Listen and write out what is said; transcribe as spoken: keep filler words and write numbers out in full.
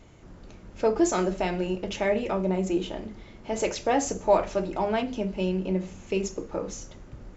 Focus on the Family, a charity organisation, has expressed support for the online campaign in a Facebook post.